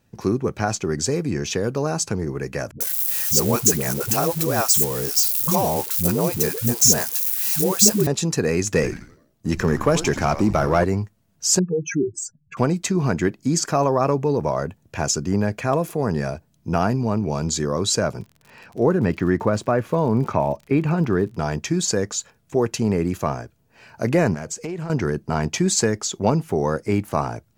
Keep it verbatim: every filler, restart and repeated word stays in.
Include what Pastor Xavier shared the last time we were together. So once again, the title to ask for is Called, Anointed, and Sent. Or simply mention today's date. You can request your copy by writing Simple Truths, twenty-two hundred East Colorado Boulevard, Pasadena, California, nine one one zero seven. Or to make your request by phone, call eight hundred, nine two six, one four eight five. Again, that's eight hundred, nine two six, one four eight five.